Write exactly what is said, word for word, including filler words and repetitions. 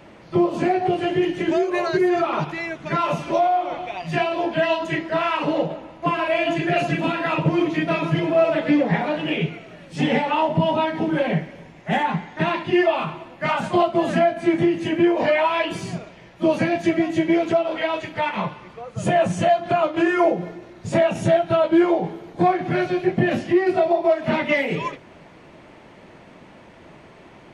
duzentos e vinte mil no Bila, gastou de aluguel de carro, parente desse vagabundo que tá filmando aqui, não rela de mim. Se relar o pão vai comer. É, tá aqui ó, gastou duzentos e vinte mil reais, duzentos e vinte mil de aluguel de carro, sessenta mil, sessenta mil com empresa de pesquisa, mamãe caguei.